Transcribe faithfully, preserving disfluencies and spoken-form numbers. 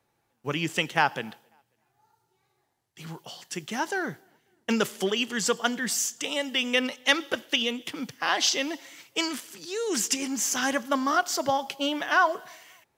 What do you think happened? They were all together. And the flavors of understanding and empathy and compassion infused inside of the matzo ball came out.